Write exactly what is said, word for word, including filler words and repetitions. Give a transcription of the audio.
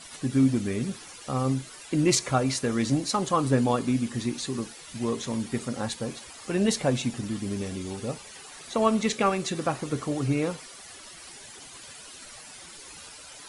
to do them in. Um, in this case, there isn't. Sometimes there might be because it sort of works on different aspects. But in this case, you can do them in any order. So I'm just going to the back of the court here.